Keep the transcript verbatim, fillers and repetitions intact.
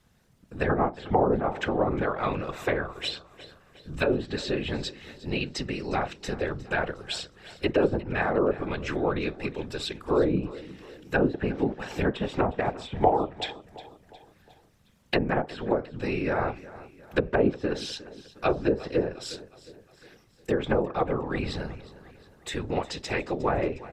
They're not smart enough to run their own affairs. Those decisions need to be left to their betters. It doesn't matter if a majority of people disagree. Those people, they're just not that smart. And that's what the, uh, the basis of this is. There's no other reason to want to take away